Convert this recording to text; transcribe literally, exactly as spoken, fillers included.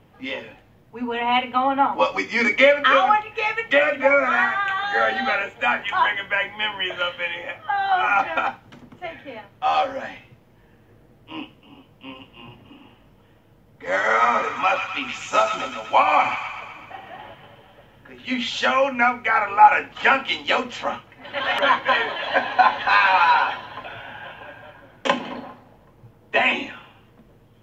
Yeah. We would have had it going on. What, you'd have gave it to I would have gave it to you. Girl, you better stop. You're bringing back memories up in here. Oh, no. Take care. All right. Mm, mm, mm, mm, mm. Girl, it must be something in the water. Because you sure enough got a lot of junk in your trunk. Right, baby. Damn.